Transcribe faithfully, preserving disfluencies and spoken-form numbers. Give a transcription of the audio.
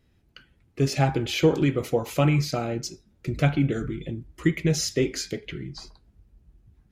This happened shortly before Funny Cide's Kentucky Derby and Preakness Stakes victories.